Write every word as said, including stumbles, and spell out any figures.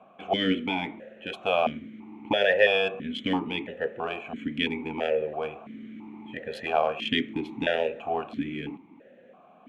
wires back. Just uh, plan ahead and start making preparation for getting them out of the way. So you can see how I shaped this down towards the uh,